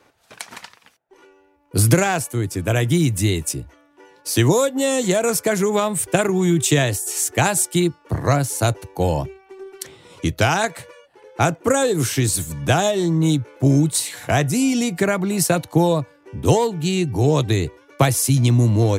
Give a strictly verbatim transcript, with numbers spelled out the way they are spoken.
Здравствуйте, дорогие дети! Сегодня я расскажу вам вторую часть сказки про Садко. Итак, отправившись в дальний путь, ходили корабли Садко долгие годы по Синему морю.